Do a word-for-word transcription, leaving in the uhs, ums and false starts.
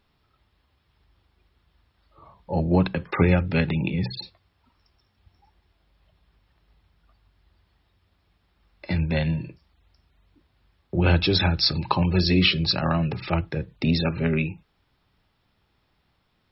or what a prayer burden is, and then we had just had some conversations around the fact that these are very